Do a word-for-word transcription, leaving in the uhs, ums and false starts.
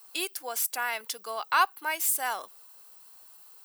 It was time to go up myself.